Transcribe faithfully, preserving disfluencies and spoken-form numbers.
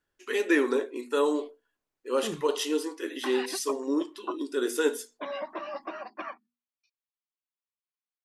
perdeu, né? Então, eu acho que potinhos inteligentes são muito interessantes.